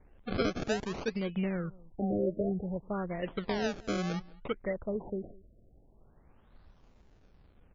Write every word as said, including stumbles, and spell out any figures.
People couldn't ignore, and they were going to her father as the various women took their places.